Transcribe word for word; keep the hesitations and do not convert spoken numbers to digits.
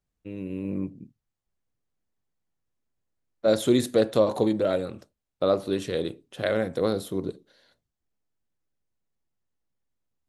Mm, adesso rispetto a Kobe Bryant, dall'alto dei cieli. Cioè, veramente, cose assurde.